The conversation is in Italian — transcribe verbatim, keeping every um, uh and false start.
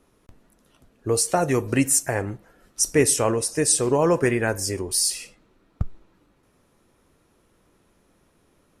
Lo stadio Briz-Hem spesso ha lo stesso ruolo per i razzi russi.